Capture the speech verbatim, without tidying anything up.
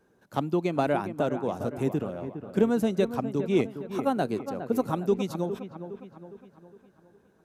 감독의 말을 안 따르고 와서 대들어요. 그러면서 이제 감독이 화가 나겠죠. 그래서 감독이 지금